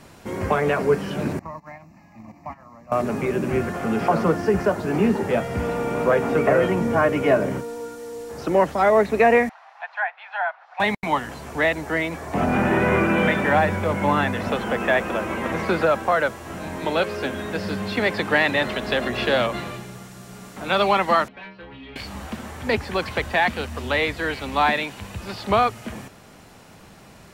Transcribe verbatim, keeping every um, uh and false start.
Find out which program and we'll fire right on the beat of the music for the show. Oh, so it syncs up to the music? Yeah. Right, so everything's tied together. Some more fireworks we got here? That's right, these are our flame mortars, red and green. Make your eyes go blind, they're so spectacular. This is a part of Maleficent. This is, she makes a grand entrance every show. Another one of our effects that we use makes it look spectacular for lasers and lighting. This is smoke.